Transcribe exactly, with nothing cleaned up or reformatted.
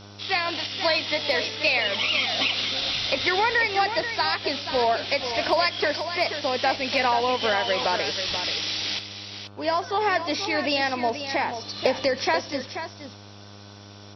Sound displays that they're scared. If you're wondering what the sock is for, it's to collect her spit so it doesn't get all over everybody. We also had to shear the animal's chest. If their chest is